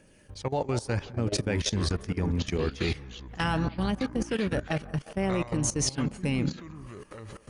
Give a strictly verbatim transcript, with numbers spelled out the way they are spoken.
So what was the motivations of the young Georgie? Um, well, I think there's sort of a, a fairly consistent theme.